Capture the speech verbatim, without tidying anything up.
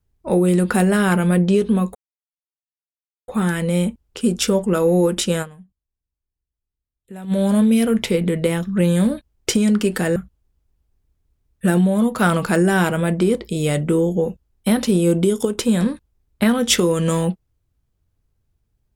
owelo kalara madit ma kwane ki cuk lawo otyeno. Lamunu mito tedo dek ringo tin ki kalara. Lamunu okano kalara madit i aduko. Ento i odiko tin en ocono